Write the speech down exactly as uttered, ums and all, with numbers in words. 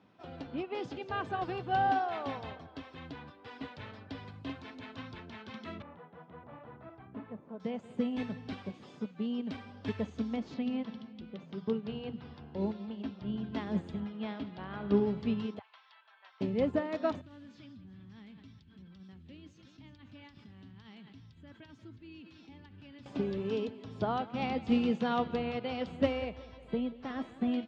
E Whisky Massa ao vivo. Fica só descendo, fica subindo, fica se mexendo, fica se bolindo. Ô oh, meninazinha maluvida, Tereza é gostosa demais. Na frente ela quer atrás, se é pra subir ela quer descer, só quer desobedecer. Senta, senta.